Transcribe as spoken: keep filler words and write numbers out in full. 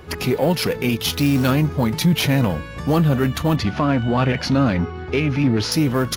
K Ultra H D nine point two channel, one hundred twenty-five watt by nine, A V receiver